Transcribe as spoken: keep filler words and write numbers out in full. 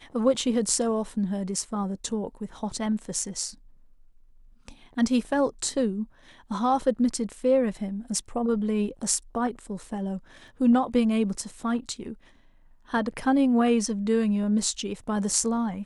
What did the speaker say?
of which he had so often heard his father talk with hot emphasis. And he felt, too, a half-admitted fear of him as probably a spiteful fellow who, not being able to fight you, had cunning ways of doing you a mischief by the sly,